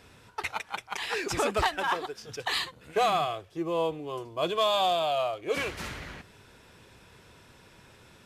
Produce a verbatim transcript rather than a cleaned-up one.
못한다 진짜. 자, 기범군 마지막 요리는